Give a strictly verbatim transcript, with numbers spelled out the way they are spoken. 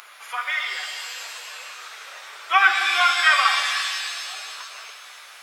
Família, todo mundo ao trabalho.